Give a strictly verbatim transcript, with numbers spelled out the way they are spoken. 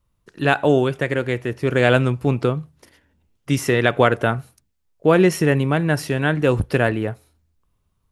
La, oh, esta creo que te estoy regalando un punto. Dice la cuarta. ¿Cuál es el animal nacional de Australia?